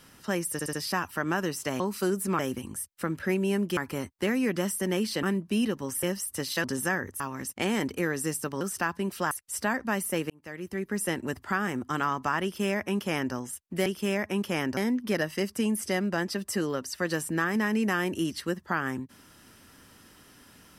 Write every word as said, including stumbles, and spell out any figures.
place to shop for Mother's Day. Whole Foods savings from Premium Market. They're your destination. Unbeatable gifts to show desserts, hours, and irresistible stopping flash. Start by saving thirty-three percent with Prime on all body care and candles. Day care and candles. And get a fifteen stem bunch of tulips for just nine ninety-nine each with Prime.